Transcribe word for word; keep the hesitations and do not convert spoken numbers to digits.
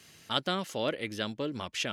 आतां for example म्हापश्यां